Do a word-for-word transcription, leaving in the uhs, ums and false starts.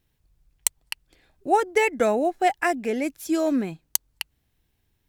Wode ɖɔ woƒe agelétiwo me.